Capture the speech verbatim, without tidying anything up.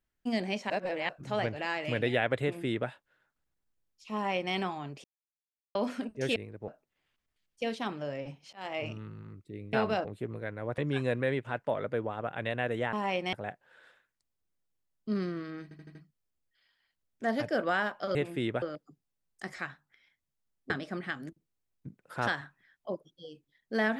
เงินให้ใช้แบบเนี้ยเท่าไหเหมือนร่ก็ได้อะไรเหมือนได้อย่างเงี้ยย้ายประเทอืมศฟรีปะใช่แน่นอนเที่ยว เที่ยวเที่ยวจริงแต่ผมเที่ยวฉ่ำเลยใช่อืมจริงผมเที่ยวแบบผมคิดเหมือนกันนะว่าถ้ามีเงินไม่มีพาสปอร์ตแล้วไปวาร์ปอะอันเนี้ยน่าจะยากใช่แน่แหละอืมแล้วถ้าเกิดว่าเออประเทศฟรีปะอะค่ะถามอีกคำถามค่ะครับโอเคแล้ว